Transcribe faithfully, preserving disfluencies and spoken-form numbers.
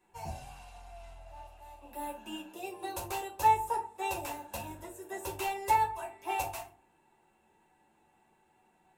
गाड़ी के नंबर पे सत्ते आते दस दस गेला पट्टे